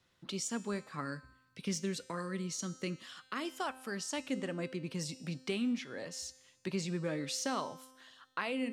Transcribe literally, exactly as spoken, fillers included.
empty subway car because there's already something. I thought for a second that it might be because it'd be dangerous because you'd be by yourself. I didn't